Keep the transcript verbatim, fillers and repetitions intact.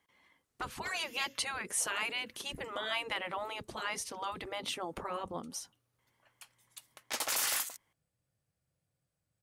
Before you get too excited, keep in mind that it only applies to low-dimensional problems.